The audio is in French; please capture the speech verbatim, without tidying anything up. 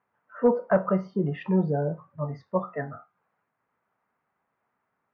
font apprécier les schnauzers dans les sports canins.